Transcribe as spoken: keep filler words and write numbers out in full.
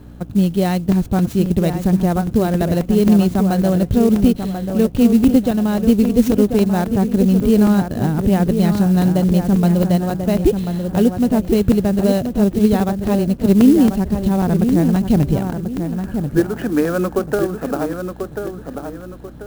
මේකේ ආය දහස් පන්සීයකට වැඩි සංඛ්‍යාවක් තුවාල ලැබලා තියෙන මේ සම්බන්ධ වන ප්‍රවෘත්ති ලෝකයේ විවිධ ජනමාධ්‍ය විවිධ ස්වරූපයෙන් වාර්තා කරමින් තියෙනවා. අපේ ආදරණීය ආශානන්දන් මේ සම්බන්ධව දැනුවත් ඇති. අලුත්ම තත්ත්වයේ පිළිබඳව තොරතුරු යාවත්කාලින කරමින් මේ සාකච්ඡාව ආරම්භ කරන්න මම කැමතියි. මේ වෙනකොට සදාහන වෙනකොට සදාහන වෙනකොට